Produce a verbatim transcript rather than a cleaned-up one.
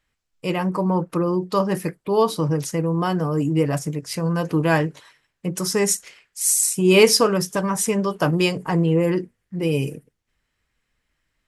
eran como productos defectuosos del ser humano y de la selección natural. Entonces, si eso lo están haciendo también a nivel de,